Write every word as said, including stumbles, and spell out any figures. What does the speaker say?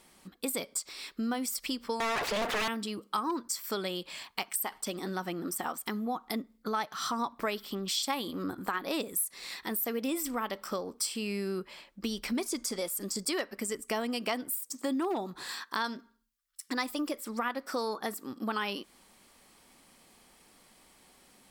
is it? Most people around you aren't fully accepting and loving themselves, and what an like heartbreaking shame that is. And so it is radical to be committed to this and to do it because it's going against the norm. Um, and I think it's radical as when I